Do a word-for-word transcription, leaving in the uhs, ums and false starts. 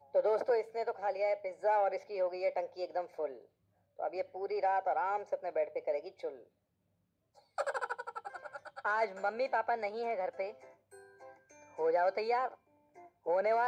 तो दोस्तों इसने तो खा लिया है पिज्ज़ा और इसकी हो गई है टंकी एकदम फुल। तो अब ये पूरी रात आराम से अपने बेड पे करेगी चुल। आज मम्मी पापा नहीं है घर पे, हो जाओ तैयार, होने वाला